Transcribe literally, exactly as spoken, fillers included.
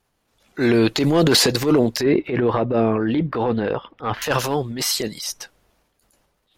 Le témoin de cette volonté est le rabbin Leib Groner, un fervent messianiste.